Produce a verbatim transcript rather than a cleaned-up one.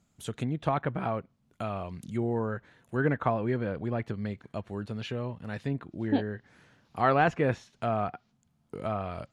So can you talk about um, your, we're going to call it, we have a, we like to make up words on the show. And I think we're, our last guest uh, uh,